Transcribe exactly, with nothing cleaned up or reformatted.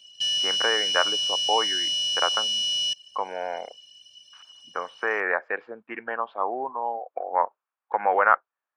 siempre de brindarle su apoyo y tratan como, no sé, de hacer sentir menos a uno o como buena,